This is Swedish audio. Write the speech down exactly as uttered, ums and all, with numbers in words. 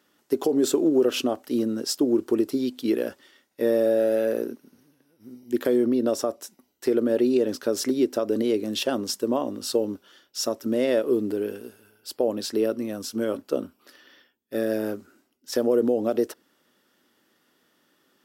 det kom ju så oerhört snabbt in storpolitik i det. Eh, vi kan ju minnas att till och med regeringskansliet hade en egen tjänsteman som satt med under spaningsledningens möten. Eh, sen var det många det